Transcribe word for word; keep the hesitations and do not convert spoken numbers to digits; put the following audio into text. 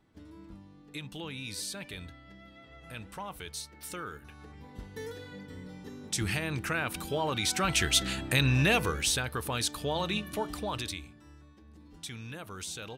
employees second, and profits third. To handcraft quality structures and never sacrifice quality for quantity. To never settle